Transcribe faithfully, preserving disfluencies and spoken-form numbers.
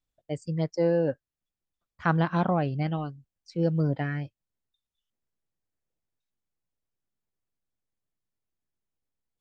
แต่ซิกเนเจอร์ทำแล้วอร่อยแน่นอนเชื่อมือได้